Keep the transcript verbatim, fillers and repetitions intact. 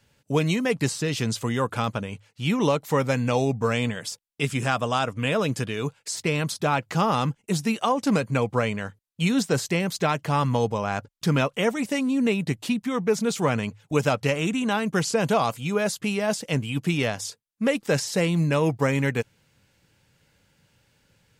When you make decisions for your company, you look for the no-brainers. If you have a lot of mailing to do, Stamps dot com is the ultimate no-brainer. Use the Stamps dot com mobile app to mail everything you need to keep your business running with up to eighty-nine percent off U S P S and U P S. Make the same no-brainer decision.